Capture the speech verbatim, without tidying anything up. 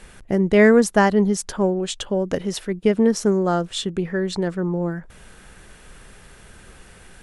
And there was that in his tone which told that his forgiveness and love should be hers nevermore.